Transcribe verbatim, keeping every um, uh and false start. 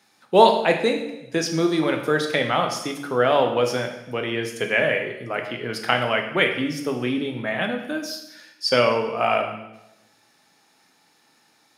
Well, I think this movie, when it first came out, Steve Carell wasn't what he is today. Like, he, it was kind of like, wait, he's the leading man of this? So, um